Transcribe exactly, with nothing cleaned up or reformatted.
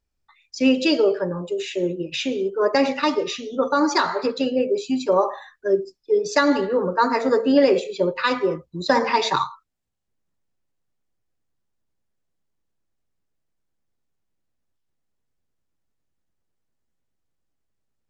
所以这个可能就是也是一个，但是它也是一个方向，而且这一类的需求，呃呃，相比于我们刚才说的第一类需求，它也不算太少。